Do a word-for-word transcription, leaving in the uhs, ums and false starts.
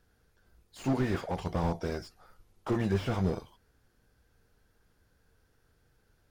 Sourire entre parenthèses, comme il est charmeur.